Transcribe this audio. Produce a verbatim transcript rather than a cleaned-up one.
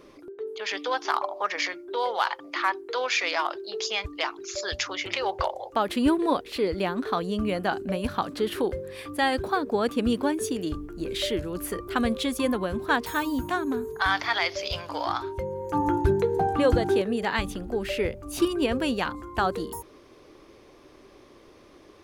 就是多早或者是多晚，他都是要一天两次出去遛狗。保持幽默是良好姻缘的美好之处，在跨国甜蜜关系里也是如此。他们之间的文化差异大吗？啊，他来自英国。六个甜蜜的爱情故事，七年未养，到底